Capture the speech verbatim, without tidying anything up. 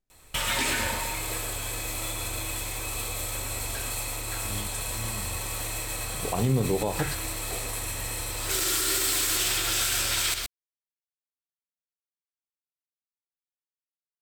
뭐 아니면 너가 하트